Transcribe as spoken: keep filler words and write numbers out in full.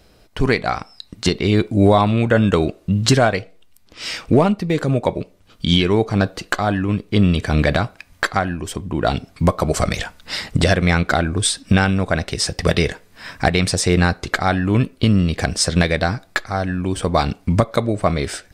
turedha jedhee waamuu danda'u jiraare. Wanti beekamuu qabu yeroo kanatti qaalluun inni kan gadaa qaalluu sobduudhaan bakka buufameera. Jaarmiyaan qaalluus naannoo kana keessatti badeera. Adeemsa seenaatti qaalluun inni kan sirna gadaa qaalluu sobaan bakka buufameef